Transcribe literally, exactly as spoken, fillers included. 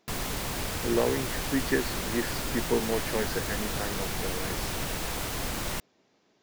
Allowing switches gives people more choice at any time of their lives.